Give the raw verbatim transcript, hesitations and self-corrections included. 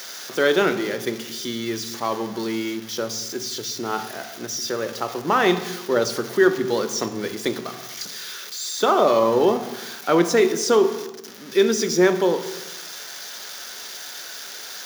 their identity. I think he is probably just, it's just not necessarily at top of mind, whereas for queer people, it's something that you think about. So, I would say, so in this example,